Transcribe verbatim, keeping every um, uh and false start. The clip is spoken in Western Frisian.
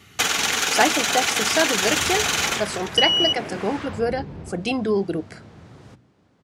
Sy kin teksten sa bewurkjen dat se oantrekkelijk en tagonglik wurde foar dyn doelgroep.